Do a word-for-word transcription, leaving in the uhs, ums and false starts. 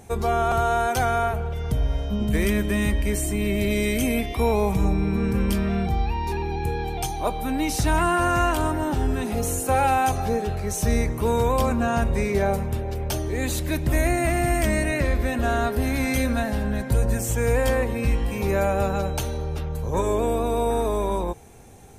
दोबारा दे दें किसी को हम अपनी शामों में हिस्सा, फिर किसी को ना दिया। इश्क तेरे बिना भी मैंने तुझसे ही किया। हो